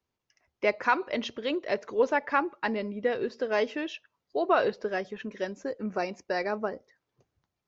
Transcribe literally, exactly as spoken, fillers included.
Der Kamp entspringt als Großer Kamp an der niederösterreichisch-oberösterreichischen Grenze im Weinsberger Wald.